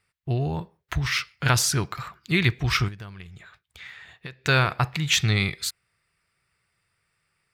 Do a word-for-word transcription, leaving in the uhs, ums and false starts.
о пуш-рассылках или пуш-уведомлениях. Это отличный